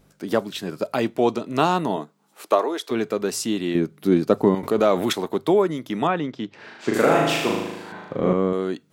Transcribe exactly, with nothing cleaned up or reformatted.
яблочный этот iPod Nano, второй, что ли, тогда серии, то есть такой, когда вышел такой тоненький, маленький, с экранчиком.